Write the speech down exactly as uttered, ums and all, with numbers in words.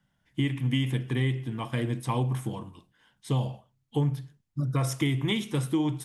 irgendwie vertreten nach einer Zauberformel. So, und das geht nicht, dass du